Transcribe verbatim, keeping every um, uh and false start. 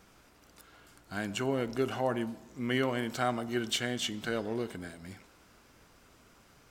I enjoy a good hearty meal anytime I get a chance. You can tell by looking at me.